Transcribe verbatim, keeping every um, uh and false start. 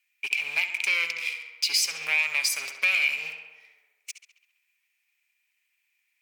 be connected to someone or something